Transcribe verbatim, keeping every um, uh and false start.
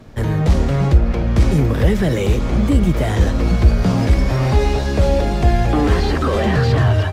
עם רבע לדיגיטל. מה שקורה עכשיו.